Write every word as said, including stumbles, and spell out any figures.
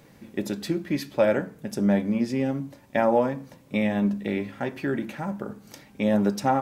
It's a two-piece platter. It's a magnesium alloy and a high purity copper. And the top